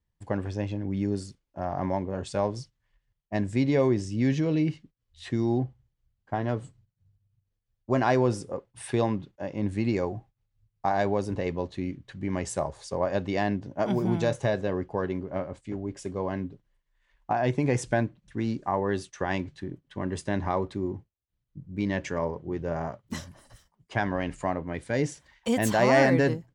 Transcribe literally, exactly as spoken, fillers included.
conversation we use uh, among ourselves. And video is usually to kind of, when I was uh, filmed uh, in video, I wasn't able to to be myself. So I, at the end, uh, mm-hmm. we, we just had a recording a, a few weeks ago, and I, I think I spent three hours trying to to understand how to be natural with a camera in front of my face. It's and hard. I ended